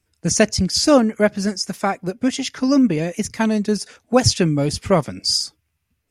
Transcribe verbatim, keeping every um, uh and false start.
The setting sun represents the fact that British Columbia is Canada's westernmost province.